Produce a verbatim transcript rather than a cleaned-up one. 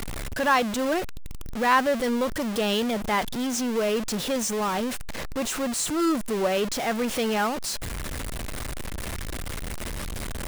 Could I do it, rather than look again at that easy way to his life, which would smooth the way to everything else?